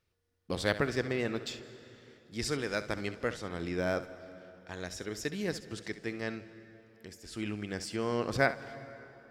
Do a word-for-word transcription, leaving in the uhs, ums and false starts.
O sea, ya parecía medianoche. Y eso le da también personalidad a las cervecerías, pues que tengan este, su iluminación. O sea,